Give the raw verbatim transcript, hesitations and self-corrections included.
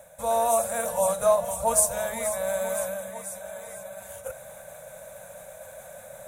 باه خدا حسینه